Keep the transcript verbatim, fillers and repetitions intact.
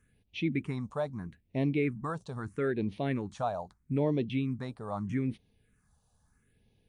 She became pregnant and gave birth to her third and final child, Norma Jean Baker, on June